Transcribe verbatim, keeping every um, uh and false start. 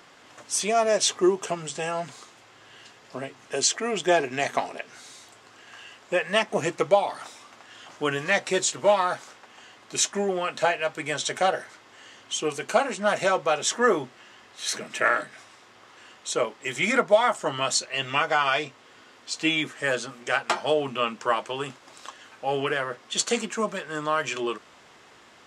See how that screw comes down? Right, that screw's got a neck on it. That neck will hit the bar. When the neck hits the bar, the screw won't tighten up against the cutter. So if the cutter's not held by the screw, it's just going to turn. So if you get a bar from us and my guy, Steve, hasn't gotten a hole done properly or whatever, just take it to a bit and enlarge it a little.